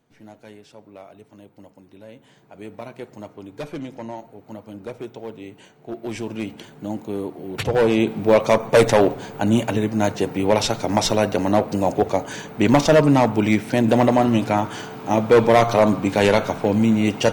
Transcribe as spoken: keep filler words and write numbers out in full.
Finaka ye sabula ale fana ye kunnafoni dila ye a bɛ baara kɛ kunnafoni gafe min kɔnɔ o kunnafoni gafe tɔgɔ de ko aujourd'hui donc o tɔgɔ ye Boubacar Bayitaw ani ale de bɛna jɛ bi walasa ka masala jamana kunkanko kan bi masala bɛna boli fɛn damadamani min kan an bɛɛ bɔra kalan bi ka yira k'a fɔ min ye